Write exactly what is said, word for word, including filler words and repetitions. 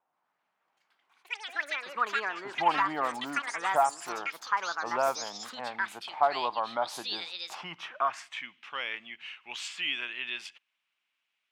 This morning we are in Luke, this morning we are in Luke chapter eleven, and the title of our message is Teach Us to Pray. And you will see that it is